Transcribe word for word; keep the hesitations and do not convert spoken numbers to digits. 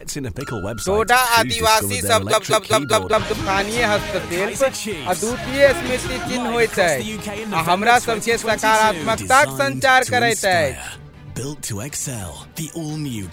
टोडा आदिवासी सब सब सब सब सब सब स्थानीय हस्तशिल्प अद्वितीय स्मृति चिन्ह होइत अछि आ हमरा सबके सकारात्मकताक संचार करैत अछि।